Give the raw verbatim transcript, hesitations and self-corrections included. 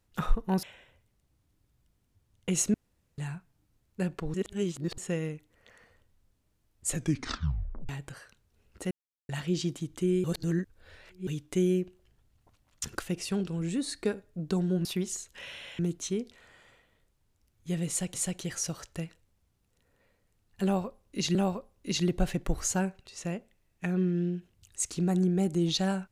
Et ce là, là pour de c'est ça décrit cadre, c'est la rigidité, l'autorité, perfection, dont jusque dans mon Suisse métier, il y avait ça, ça qui ressortait. Alors, je, alors, je l'ai pas fait pour ça, tu sais. Euh, ce qui m'animait déjà